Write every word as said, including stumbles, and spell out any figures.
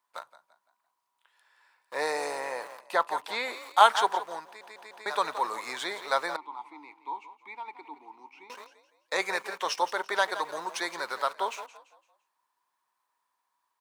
Ε, και από εκεί άρχισε ο προπονητής, μην τον υπολογίζει, δηλαδή να τον αφήνει εκτός. Πήρανε και τον Μπονούτσι, έγινε τρίτο στόπερ, πήραν και τον Μπονούτσι, έγινε τέταρτος.